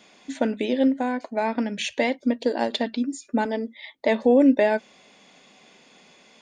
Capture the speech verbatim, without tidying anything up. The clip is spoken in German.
von Werenwag waren im Spätmittelalter Dienstmannen der Hohenberger